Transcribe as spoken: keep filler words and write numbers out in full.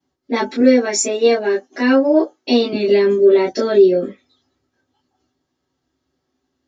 La prueba se lleva a cabo en el ambulatorio.